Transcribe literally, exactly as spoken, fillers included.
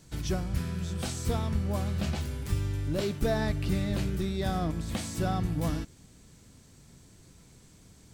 Charms of someone, lay back in the arms of someone.